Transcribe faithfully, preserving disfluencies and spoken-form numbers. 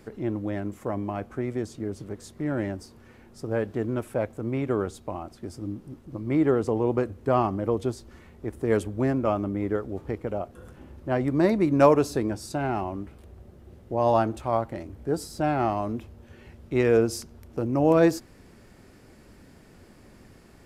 in wind from my previous years of experience so that it didn't affect the meter response, because the, the meter is a little bit dumb. It'll just, if there's wind on the meter, it will pick it up. Now you may be noticing a sound while I'm talking. This sound is the noise